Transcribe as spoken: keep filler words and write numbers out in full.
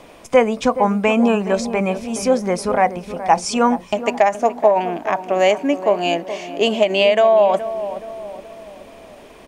este dicho convenio y los beneficios de su ratificación. En este caso con Aprodesmi, con el ingeniero